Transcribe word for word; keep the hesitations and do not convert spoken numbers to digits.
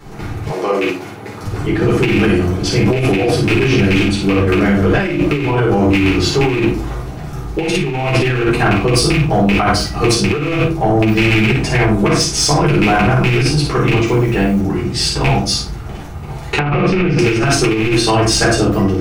Although you could have fooled me. I've seen awful lots of division agents running around, but hey, who might have argued with the story? What you arrived here at Camp Hudson on the banks of the Hudson River on the Midtown west side of Manhattan. This is pretty much where the game really starts. Camp Hudson is a disaster relief site set up under